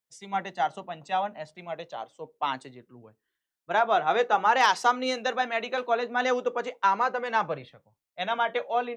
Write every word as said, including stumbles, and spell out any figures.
SC માટે ચારસો પંચાવન, એસટી માટે ચારસો પાંચ જેટલું હોય. બરાબર. હવે તમારે આસામની અંદર ભાઈ મેડિકલ કોલેજમાં લેવું તો પછી આમાં તમે ના ભરી શકો. એના માટે ઓલ